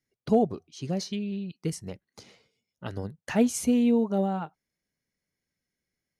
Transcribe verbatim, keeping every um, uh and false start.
東部、東ですね。あの、大西洋側